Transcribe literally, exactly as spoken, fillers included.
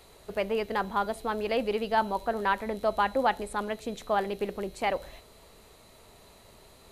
పెద్ద ఎత్తున భాగస్వామ్యులై విరివిగా మొక్కలు నాటడంతో పాటు వాటిని సంరక్షించుకోవాలని పిలుపునిచ్చారు.